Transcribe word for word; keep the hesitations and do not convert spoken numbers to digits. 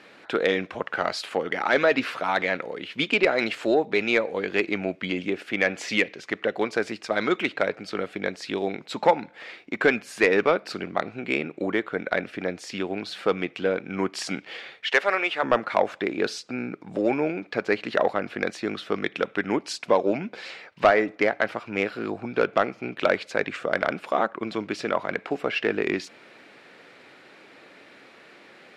aktuellen Podcast-Folge. Einmal die Frage an euch. Wie geht ihr eigentlich vor, wenn ihr eure Immobilie finanziert? Es gibt da grundsätzlich zwei Möglichkeiten, zu einer Finanzierung zu kommen. Ihr könnt selber zu den Banken gehen oder ihr könnt einen Finanzierungsvermittler nutzen. Stefan und ich haben beim Kauf der ersten Wohnung tatsächlich auch einen Finanzierungsvermittler benutzt. Warum? Weil der einfach mehrere hundert Banken gleichzeitig für einen anfragt und so ein bisschen auch eine Pufferstelle ist.